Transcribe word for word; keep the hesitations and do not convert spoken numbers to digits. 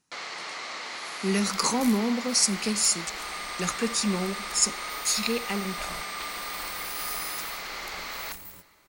Leurs grands membres sont cassés, leurs petits membres sont tirés alentour.